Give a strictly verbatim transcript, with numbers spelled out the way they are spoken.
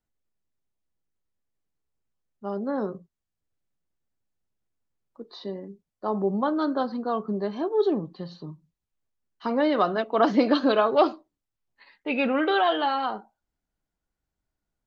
나는, 그치. 난 못 만난다는 생각을 근데 해보질 못했어. 당연히 만날 거라 생각을 하고 되게 룰루랄라.